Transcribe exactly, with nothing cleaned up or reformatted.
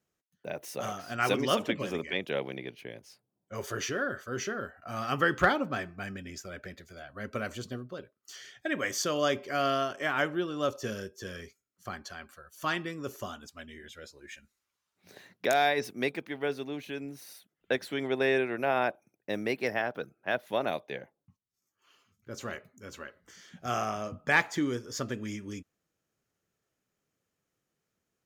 That sucks. Uh, and I Send would love to pictures of the game. paint job when you get a chance. Oh, for sure. For sure. Uh, I'm very proud of my, my minis that I painted for that. Right. But I've just never played it. Anyway. So like, uh, yeah, I really love to, to find time for finding the fun is my New Year's resolution. Guys, make up your resolutions, X-Wing related or not, and make it happen. Have fun out there. That's right. That's right. Uh, back to something we, we,